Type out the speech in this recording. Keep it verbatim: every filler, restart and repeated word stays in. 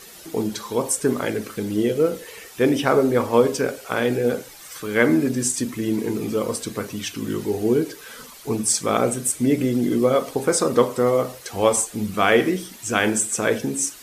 und trotzdem eine Premiere, denn ich habe mir heute eine fremde Disziplin in unser Osteopathiestudio geholt. Und zwar sitzt mir gegenüber Professor Doktor Thorsten Weidig, seines Zeichens